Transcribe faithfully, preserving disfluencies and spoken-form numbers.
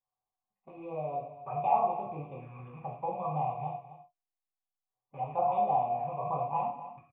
cái ờ, quảng cáo của cái chương trình những thành phố mơ màng á, thì anh có thấy là Đảng vẫn mười tháng.